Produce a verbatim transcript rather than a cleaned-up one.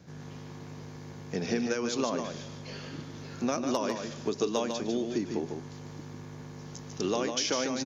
In him there was life, and that life was the light of all people. The light shines